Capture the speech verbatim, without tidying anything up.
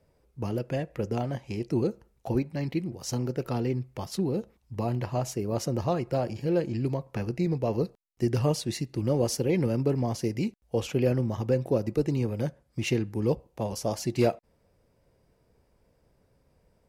බලපෑ ප්‍රධාන හේතුව කොවිඩ් නයින්ටීන් වසංගත කාලයෙන් පසුව භාණ්ඩ හා සේවා සඳහා ඉතා ඉහළ ඉල්ලුමක් පැවතීම බව දෙදහස් විසිතුන වසරේ නොවැම්බර් මාසයේදී ඕස්ට්‍රේලියානු මහ බැංකුව අධිපතිනිය වන මිෂෙල් බුලොක් පවසා සිටියා.